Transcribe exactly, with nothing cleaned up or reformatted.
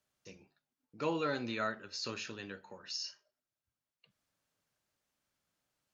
Go learn the art of social intercourse.